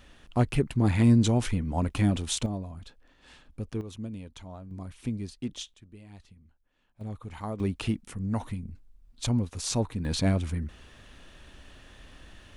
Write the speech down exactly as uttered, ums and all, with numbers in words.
I kept my hands off him on account of Starlight, but there was many a time my fingers itched to be at him, and I could hardly keep from knocking some of the sulkiness out of him.